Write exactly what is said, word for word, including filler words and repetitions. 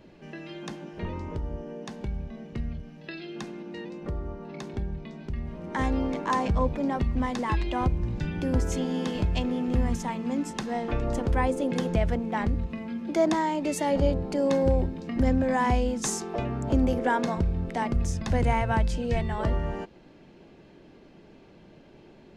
And I open up my laptop to see any new assignments. Well, surprisingly, they were none. Then I decided to memorize Hindi grammar, that's Paryayavachi and all.